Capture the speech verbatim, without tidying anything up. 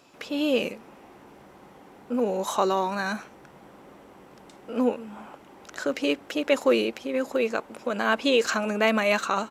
พี่หนูขอร้องนะหนูคือพี่พี่ไปคุยพี่ไปคุยกับหัวหน้าพี่อีกครั้งหนึ่งได้ไหมอะคะ